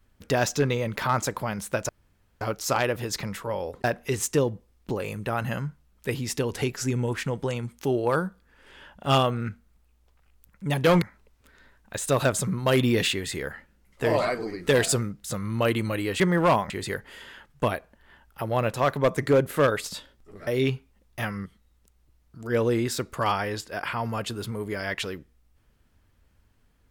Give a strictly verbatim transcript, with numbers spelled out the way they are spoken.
destiny and consequence that's outside of his control that is still blamed on him, that he still takes the emotional blame for. Um, now, don't. I still have some mighty issues here. There's, oh, I believe there's that. some some mighty mighty issues. Get me wrong, issues here, but I want to talk about the good first. Okay. I am really surprised at how much of this movie I actually